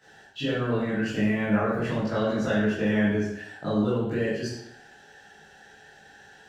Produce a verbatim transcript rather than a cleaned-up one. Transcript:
generally understand. Artificial intelligence, I understand, is a little bit just